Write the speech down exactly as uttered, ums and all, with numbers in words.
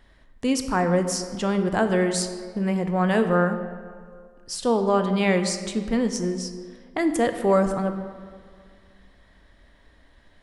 These pirates, joined with others whom they had won over, stole Laudonniere's two pinnaces and set forth on a